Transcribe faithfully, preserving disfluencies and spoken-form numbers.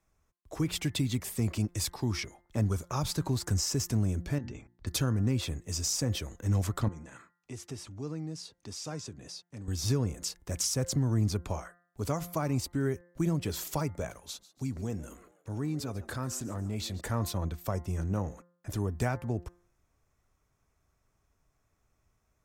Quick strategic thinking is crucial, and with obstacles consistently impending, determination is essential in overcoming them. It's this willingness, decisiveness, and resilience that sets Marines apart. With our fighting spirit, we don't just fight battles, we win them. Marines are the constant our nation counts on to fight the unknown, and through adaptable